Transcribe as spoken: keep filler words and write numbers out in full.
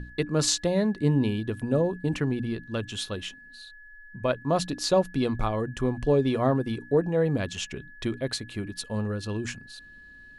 It must stand in need of no intermediate legislations, but must itself be empowered to employ the arm of the ordinary magistrate to execute its own resolutions.